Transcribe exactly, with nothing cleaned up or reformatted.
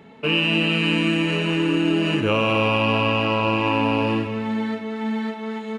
Maria.